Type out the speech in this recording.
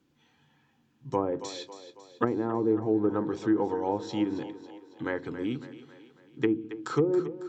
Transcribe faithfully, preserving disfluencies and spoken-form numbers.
But right now, they hold the number three overall seed in the American League. They could